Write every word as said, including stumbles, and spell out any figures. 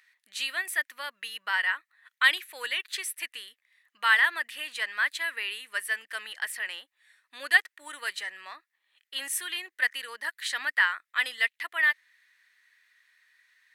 जीवनसत्व बी बारा आणि फोलेटची स्थिती, बाळामध्ये जन्माच्या वेळी वजन कमी असणे, मुदतपूर्व जन्म, इन्सुलिन प्रतिरोधक क्षमता आणि लठ्ठपणा